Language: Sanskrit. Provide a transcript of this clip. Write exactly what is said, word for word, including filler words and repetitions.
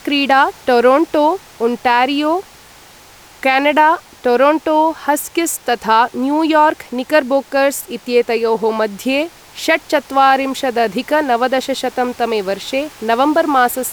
क्रीडा Toronto, Ontario, Canada, Toronto Huskies तथा न्यूयॉर्क निकरबोकर्स् इत्येतयोः मध्ये षट्चत्वारिंशदधिक नवदशशतं तमे वर्षे नवम्बर् मासस्य